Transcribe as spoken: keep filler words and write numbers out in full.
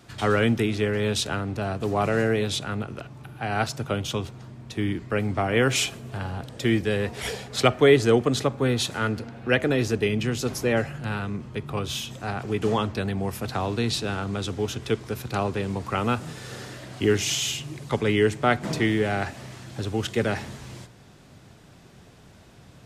around these areas and uh, the water areas, and I asked the council to bring barriers uh, to the slipways, the open slipways, and recognise the dangers that's there, um, because uh, we don't want any more fatalities. Um, as opposed to took the fatality in Buncrana years, a couple of years back to, uh, as opposed to get a